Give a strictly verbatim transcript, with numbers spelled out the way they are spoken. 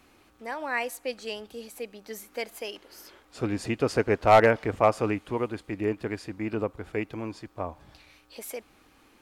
Não há expediente recebidos de terceiros. Solicito à secretária que faça a leitura do expediente recebido da prefeita municipal. Rece...